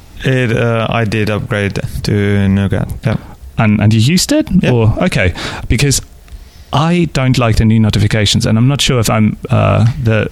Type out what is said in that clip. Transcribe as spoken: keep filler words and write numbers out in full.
It uh, I did upgrade to Nougat. Yeah. And and you used it? Yep. Or okay, because I don't like the new notifications, and I'm not sure if I'm uh, the